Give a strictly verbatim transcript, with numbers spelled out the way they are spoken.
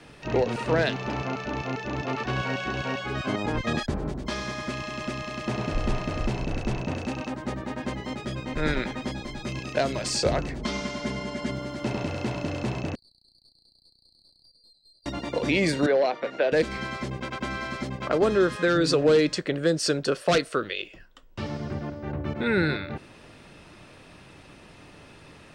Your friend. Hmm. That must suck. Well, he's real apathetic. I wonder if there is a way to convince him to fight for me. Hmm.